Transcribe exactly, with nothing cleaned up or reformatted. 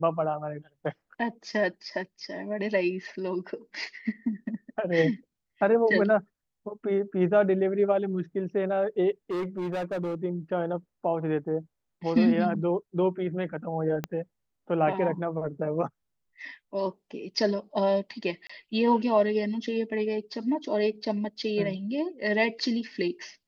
डब्बा पड़ा हमारे घर पे। अच्छा अच्छा अच्छा, बड़े रईस लोग हो। अरे, अरे वो चल। ना, वो पी, पिज्जा डिलीवरी वाले मुश्किल से ना ए, एक पिज्जा का दो तीन जो है ना पाउच देते हैं। वो तो यार दो दो पीस में खत्म हो जाते हैं, तो लाके हाँ। रखना पड़ता है वो। ओके चलो, अ, ठीक है। ये हो गया, ऑरिगेनो चाहिए पड़ेगा एक चम्मच, और एक चम्मच चाहिए हम्म, रहेंगे रेड चिली फ्लेक्स।